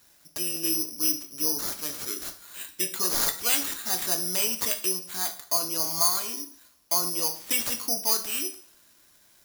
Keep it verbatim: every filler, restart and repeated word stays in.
dealing with your stresses, because stress has a major impact on your mind, on your physical body,